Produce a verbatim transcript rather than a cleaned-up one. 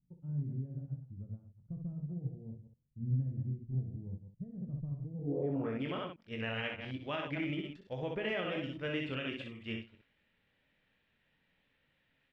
arire yagakibaga kafago narige togo hena kafago emwe ngima enaragi wa green oho pere ya onani tane tona gechuje